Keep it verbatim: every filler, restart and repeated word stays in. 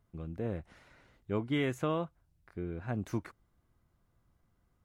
건데 여기에서 그 한 두